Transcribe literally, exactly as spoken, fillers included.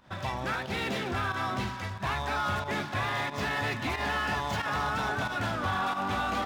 Not kidding around. Pack up your bags and get out of town. Run along, run